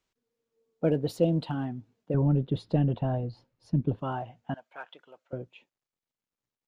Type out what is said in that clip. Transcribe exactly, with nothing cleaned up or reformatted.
But at the same time, they wanted to standardize, simplify, and a practical approach.